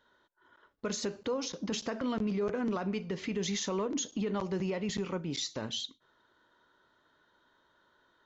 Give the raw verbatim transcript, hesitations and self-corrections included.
Per sectors destaquen la millora en l'àmbit de fires i salons i en el de diaris i revistes.